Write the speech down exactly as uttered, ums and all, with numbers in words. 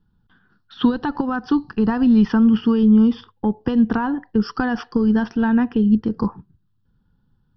Zuetako batzuk erabili izan duzue inoiz OpenTrad euskarazko idazlanak egiteko.